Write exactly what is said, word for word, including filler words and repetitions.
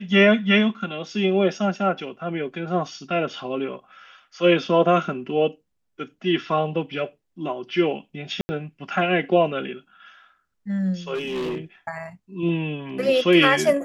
也也有可能是因为上下九它没有跟上时代的潮流，所以说它很多的地方都比较老旧，年轻人不太爱逛那里了。嗯，所以，明白。所嗯，以所以，他现在